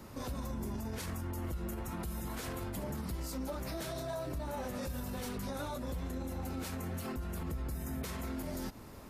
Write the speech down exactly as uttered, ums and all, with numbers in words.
Semua kerana kita naik kamu.